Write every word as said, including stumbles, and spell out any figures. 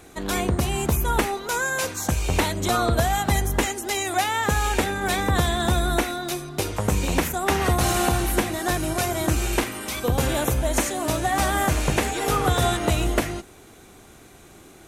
I need so much, and your loving spins me round and round. Been so long, and I've been waiting for your special love. You want me.